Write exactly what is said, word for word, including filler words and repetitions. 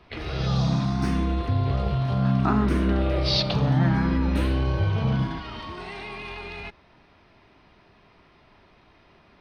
I'm not scared.